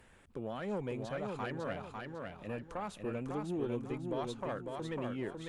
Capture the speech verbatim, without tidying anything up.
The Wyomings had a high morale and had prospered under the rule of Big Boss Hart for many years.